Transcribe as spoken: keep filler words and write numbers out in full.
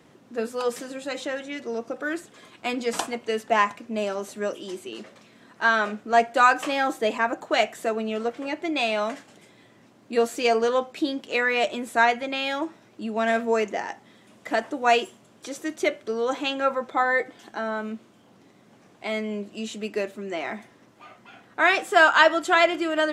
those little scissors I showed you, the little clippers, and just snip those back nails real easy. Um, like dog's nails, they have a quick, so when you're looking at the nail, you'll see a little pink area inside the nail. You want to avoid that. Cut the white, just the tip, the little hangover part, um, and you should be good from there. Alright, so I will try to do another